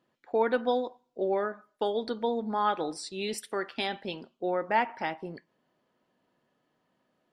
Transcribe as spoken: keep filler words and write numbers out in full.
Portable or foldable models used for camping or backpacking.